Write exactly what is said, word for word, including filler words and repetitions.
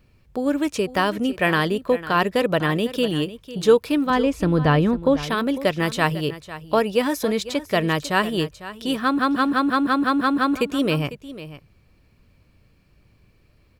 पूर्व चेतावनी प्रणाली को कारगर बनाने के लिए जोखिम वाले समुदायों को शामिल करना चाहिए और यह सुनिश्चित करना चाहिए कि हम हम हम हम हम हम हम हम स्थिति में हैं।